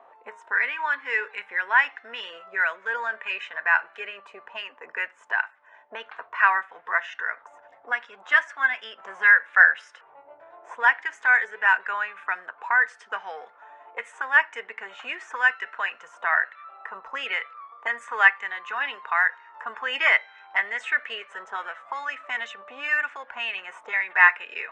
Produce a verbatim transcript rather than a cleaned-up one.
It's for anyone who, if you're like me, you're a little impatient about getting to paint the good stuff. Make the powerful brush strokes. Like you just want to eat dessert first. Selective start is about going from the parts to the whole. It's selective because you select a point to start, complete it, then select an adjoining part, complete it, and this repeats until the fully finished, beautiful painting is staring back at you.